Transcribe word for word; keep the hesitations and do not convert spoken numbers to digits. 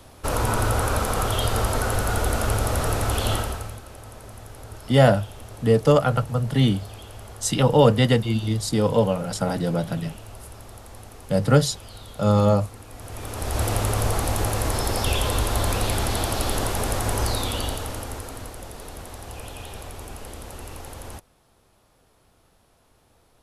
Iya, dia itu anak menteri, C O O, dia jadi C O O kalau nggak salah jabatannya. Ya terus eh,